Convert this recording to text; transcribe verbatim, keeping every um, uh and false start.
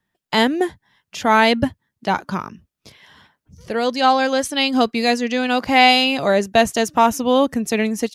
m tribe dot com. Thrilled y'all are listening. Hope you guys are doing okay, or as best as possible considering the